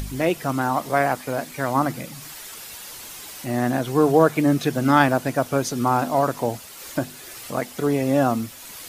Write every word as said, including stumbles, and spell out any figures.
may come out right after that Carolina game. And as we're working into the night, I think I posted my article like three a.m.